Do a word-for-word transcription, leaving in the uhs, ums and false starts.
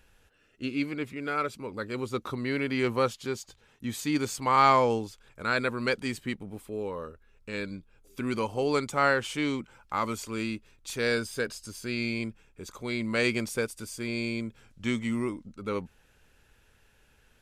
Even if you're not a smoker, like it was a community of us. Just you see the smiles, and I had never met these people before. And through the whole entire shoot, obviously Ches sets the scene, his queen Megan sets the scene, Doogie Roo, the